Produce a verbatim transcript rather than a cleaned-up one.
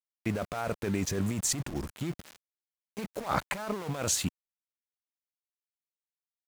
da parte dei servizi turchi, e qua Carlo Marsili